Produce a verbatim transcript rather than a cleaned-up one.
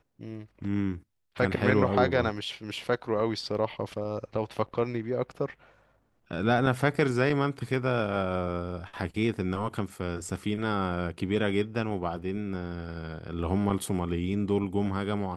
مم. امم كان فاكر حلو منه قوي حاجة، انا برضه. مش مش فاكره قوي الصراحة، فلو تفكرني بيه اكتر. لا انا فاكر زي ما انت كده آه، حكيت ان هو كان في سفينة كبيرة جدا، وبعدين آه، اللي هم الصوماليين دول جم هجموا